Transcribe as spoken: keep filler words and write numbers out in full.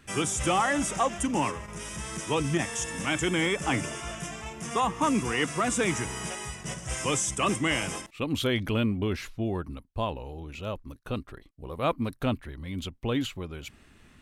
The stars of tomorrow. The next matinee idol. The hungry press agent. The stuntman. Some say Glenn Bush Ford and Apollo is out in the country. Well, if out in the country means a place where there's